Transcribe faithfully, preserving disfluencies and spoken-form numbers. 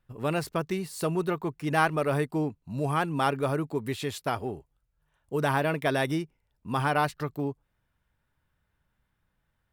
वनस्पति समुद्रको किनारमा रहेको मुहान मार्गहरूको विशेषता हो, उदाहरणका लागि, महाराष्ट्रको